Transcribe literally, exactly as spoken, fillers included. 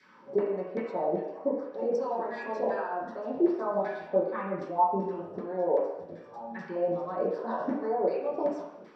in the kitchen until we're ready to have. Thank you so much for kind of walking me through a day in the life. Really. Well, thanks.